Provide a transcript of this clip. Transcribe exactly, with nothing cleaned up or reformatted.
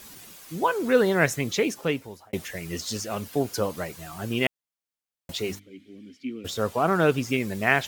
one really interesting thing, Chase Claypool's hype train is just on full tilt right now. I mean, Chase Claypool in the Steelers circle. I don't know if he's getting the national